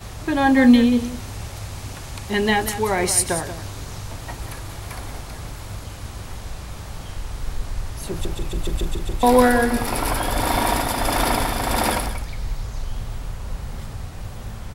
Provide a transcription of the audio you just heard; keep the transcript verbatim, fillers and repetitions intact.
but underneath, and that's where I start. Forward.